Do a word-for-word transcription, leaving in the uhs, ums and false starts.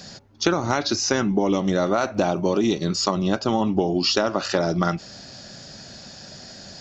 چرا هرچه سن بالا می رود درباره انسانیتمان باهوشتر و خردمند